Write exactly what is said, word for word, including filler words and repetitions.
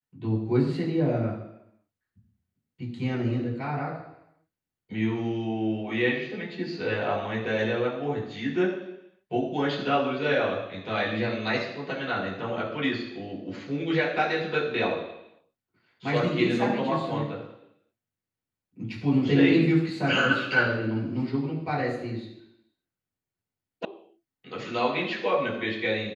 Do coisa seria pequena ainda, caraca. E, o... e é justamente isso. É, a mãe da Ellie, ela é mordida pouco antes de dar a luz a ela. Então a Ellie já nasce contaminada. Então é por isso. O, o fungo já tá dentro da- dela. Mas Só que ninguém ele não sabe toma disso, né? conta. Tipo, não Não tem ninguém sei. vivo que saiba dessa história ali. No, no jogo não parece ter isso. No final alguém descobre, né? Porque eles querem